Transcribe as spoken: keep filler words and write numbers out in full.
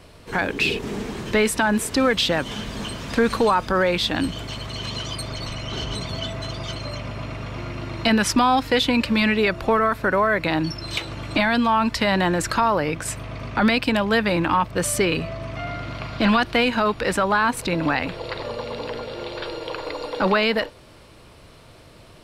approach based on stewardship through cooperation. In the small fishing community of Port Orford, Oregon, Aaron Longton and his colleagues are making a living off the sea in what they hope is a lasting way, a way that